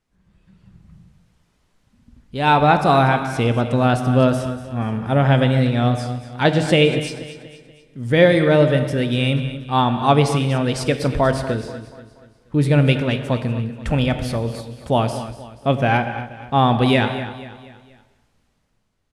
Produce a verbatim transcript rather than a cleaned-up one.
Yeah, but that's all I have to say about The Last of Us. Um, I don't have anything else. I just say it's very relevant to the game. Um, obviously, you know, they skipped some parts because who's gonna make like fucking twenty episodes plus of that? Um, but yeah.